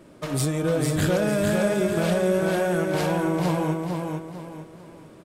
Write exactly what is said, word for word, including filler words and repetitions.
زیر این خیمه